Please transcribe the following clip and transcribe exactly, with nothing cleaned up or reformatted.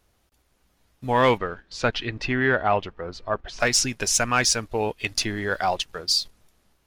Moreover, such interior algebras are precisely the semisimple interior algebras.